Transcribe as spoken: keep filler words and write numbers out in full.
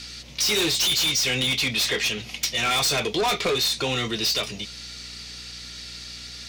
See those cheat sheets are in the YouTube description, and I also have a blog post going over this stuff in detail.